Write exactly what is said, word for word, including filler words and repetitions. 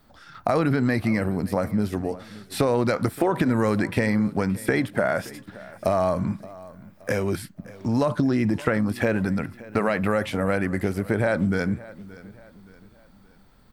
I would have been making everyone's life miserable. So that the fork in the road that came when Sage passed, um, it was luckily the train was headed in the, the right direction already, because if it hadn't been,